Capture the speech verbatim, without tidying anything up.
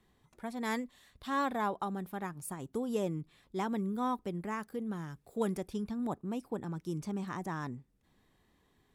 เพราะฉะนั้นถ้าเราเอามันฝรั่งใส่ตู้เย็นแล้วมันงอกเป็นรากขึ้นมาควรจะทิ้งทั้งหมดไม่ควรเอามากินใช่ไหมคะอาจารย์